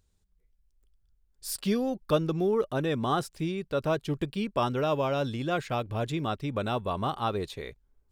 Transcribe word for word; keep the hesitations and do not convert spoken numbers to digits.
Skew કંદમૂળ અને માંસથી તથા ચુટગી પાંદડાંવાળા લીલા શાકભાજીમાંથી બનાવવામાં આવે છે.